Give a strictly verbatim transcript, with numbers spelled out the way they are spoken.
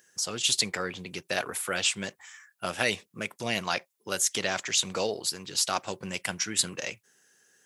So it's just encouraging to get that refreshment of, hey, make a plan. Like, let's get after some goals and just stop hoping they come true someday.